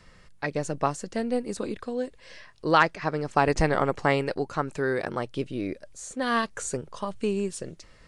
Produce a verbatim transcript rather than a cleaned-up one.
I guess a bus attendant is what you'd call it. Like having a flight attendant on a plane that will come through and like give you snacks and coffees and